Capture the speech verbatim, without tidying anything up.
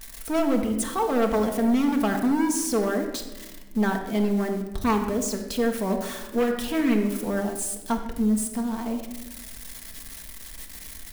For it would be tolerable if a man of our own sort, not anyone pompous or tearful, were caring for us up in the sky.